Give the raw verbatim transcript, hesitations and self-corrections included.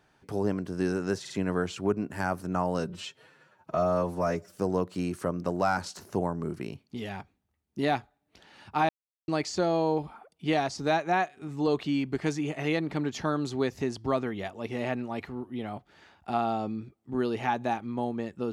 pull him into the, this universe wouldn't have the knowledge of like the Loki from the last Thor movie. Yeah. Yeah. I like, so yeah. So that, that Loki, because he, he hadn't come to terms with his brother yet. Like he hadn't like, you know, um, really had that moment, those